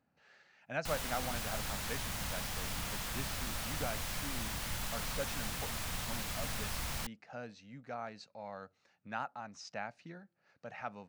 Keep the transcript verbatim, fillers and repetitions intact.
And that's why I think I wanted to have a conversation with you guys today because this is, you guys truly are such an important component of this because you guys are not on staff here, but have a